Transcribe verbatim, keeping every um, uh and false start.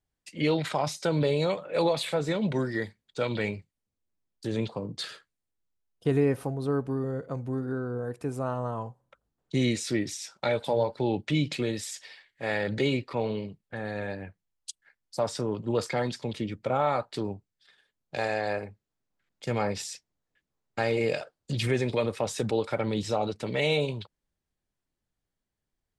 E eu faço também, eu, eu gosto de fazer hambúrguer também, de vez em quando. Aquele famoso hambúrguer, hambúrguer artesanal. Isso, isso. Aí eu Hum. coloco picles, é, bacon, é, faço duas carnes com queijo prato, é, que mais? Aí de vez em quando eu faço cebola caramelizada também.